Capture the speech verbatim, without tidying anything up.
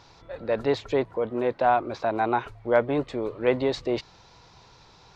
the district coordinator, Mister Nana. We have been to radio station.